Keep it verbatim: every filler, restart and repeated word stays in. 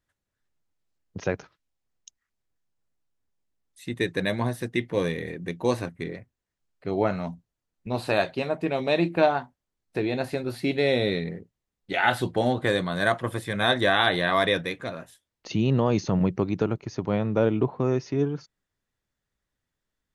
Exacto. Sí, te- tenemos ese tipo de, de cosas que, que, bueno, no sé, aquí en Latinoamérica se viene haciendo cine, ya supongo que de manera profesional, ya, ya varias décadas. Sí, no, y son muy poquitos los que se pueden dar el lujo de decir